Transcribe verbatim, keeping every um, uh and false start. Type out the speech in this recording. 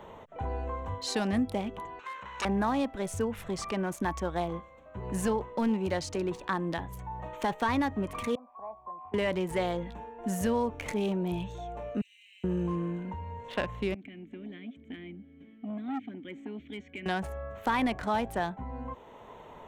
Schon entdeckt? Der neue Bressot Frischgenuss Naturell. So unwiderstehlich anders. Verfeinert mit Creme Fraiche und Fleur de Sel. So cremig. Mmh. Verführen kann so leicht sein. Neu von Bressot Frischgenuss. Feine Kräuter.